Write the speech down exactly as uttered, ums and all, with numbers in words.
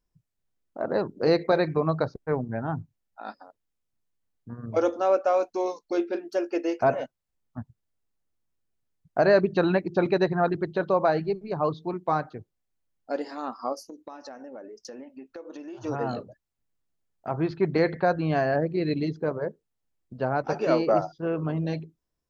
अरे एक पर एक दोनों कसे होंगे ना। हाँ हाँ। हम्म। और अपना बताओ तो, कोई फिल्म चल के देख रहे अरे हैं? अरे अभी चलने की चल के देखने वाली पिक्चर तो अब आएगी भी, हाउसफुल पांच। अरे हाँ, हाउसफुल पांच आने वाली है, चलेंगे। कब रिलीज हो रही है हाँ, भाई? अभी इसकी डेट का नहीं आया है कि रिलीज कब है। जहाँ आ तक गया कि होगा। इस महीने,